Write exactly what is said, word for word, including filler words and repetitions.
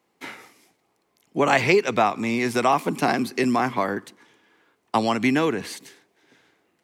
What I hate about me is that oftentimes in my heart, I want to be noticed.